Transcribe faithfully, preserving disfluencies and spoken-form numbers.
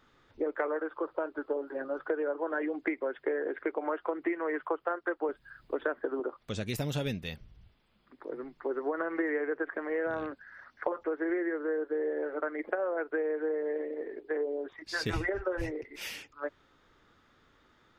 y el calor es constante todo el día. No es que digas, bueno, hay un pico, es que es que como es continuo y es constante, pues pues se hace duro. Pues aquí estamos a veinte. Pues, pues buena envidia. Hay veces que me llegan fotos y vídeos de, de granizadas, de, de, de sitios sí. lloviendo y... Me...